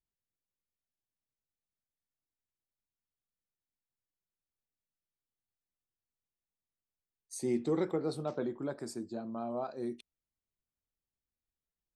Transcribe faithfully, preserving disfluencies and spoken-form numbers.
Si tú recuerdas una película que se llamaba, eh,